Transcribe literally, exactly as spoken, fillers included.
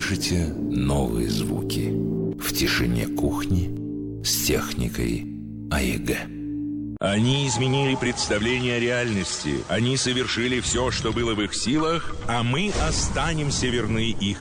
Слышите новые звуки в тишине кухни с техникой АЭГ. Они изменили представление о реальности. Они совершили все, что было в их силах, а мы останемся верны их